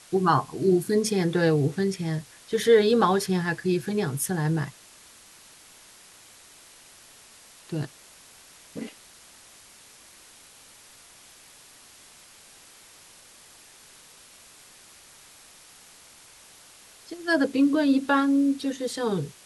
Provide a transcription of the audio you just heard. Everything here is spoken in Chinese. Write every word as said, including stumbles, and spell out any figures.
五毛五分钱，对，五分钱，就是一毛钱还可以分两次来买。对，现在的冰棍一般就是像